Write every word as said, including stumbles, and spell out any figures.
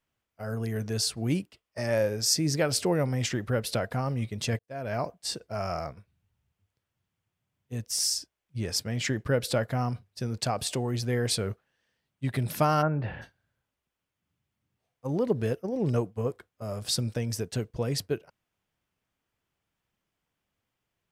earlier this week, as he's got a story on main street preps dot com. You can check that out. Um, it's, yes, main street preps dot com. It's in the top stories there. So you can find a little bit, a little notebook of some things that took place, but